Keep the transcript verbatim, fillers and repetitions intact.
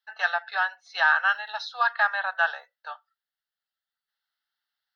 alla più anziana nella sua camera da letto.